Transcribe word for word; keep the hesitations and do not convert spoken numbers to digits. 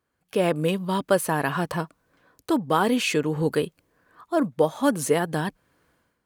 cab میں واپس آ رہا تھا تو بارش شروع ہو گئی اور بہت زیادہ